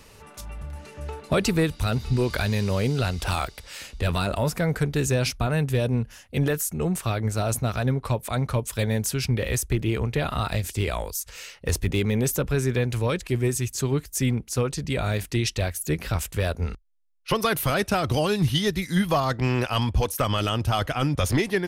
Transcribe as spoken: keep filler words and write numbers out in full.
Heute wählt Brandenburg einen neuen Landtag. Der Wahlausgang könnte sehr spannend werden. In letzten Umfragen sah es nach einem Kopf-an-Kopf-Rennen zwischen der S P D und der AfD aus. S P D-Ministerpräsident Woidke will sich zurückziehen, sollte die AfD stärkste Kraft werden. Schon seit Freitag rollen hier die Ü-Wagen am Potsdamer Landtag an. Das Medien